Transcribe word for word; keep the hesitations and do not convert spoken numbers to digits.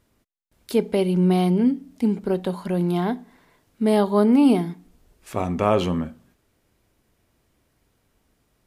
και περιμένουν την πρωτοχρονιά με αγωνία. Φαντάζομαι.